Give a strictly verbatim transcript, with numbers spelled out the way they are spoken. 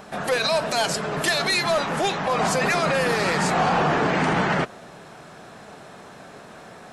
Pelotas, ¡que viva el fútbol, señores!